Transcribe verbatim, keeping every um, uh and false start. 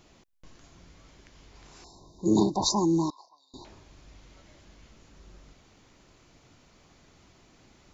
Не пошла нахуй.